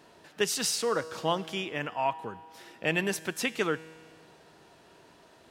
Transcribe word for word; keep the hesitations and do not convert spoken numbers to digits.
that's just sort of clunky and awkward. And in this particular